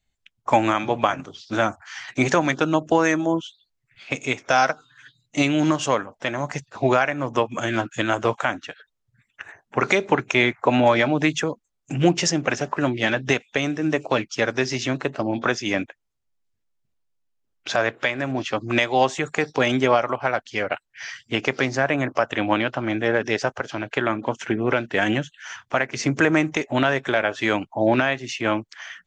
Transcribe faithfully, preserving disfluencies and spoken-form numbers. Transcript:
con ambos bandos. O sea, en este momento no podemos eh, estar en uno solo, tenemos que jugar en los dos, en la- en las dos canchas. ¿Por qué? Porque, como habíamos dicho, muchas empresas colombianas dependen de cualquier decisión que tome un presidente. O sea, dependen muchos negocios que pueden llevarlos a la quiebra. Y hay que pensar en el patrimonio también de, de esas personas que lo han construido durante años para que simplemente una declaración o una decisión